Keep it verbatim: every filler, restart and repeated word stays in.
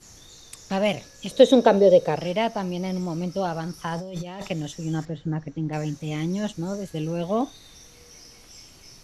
A ver, esto es un cambio de carrera también en un momento avanzado ya, que no soy una persona que tenga veinte años, ¿no? Desde luego.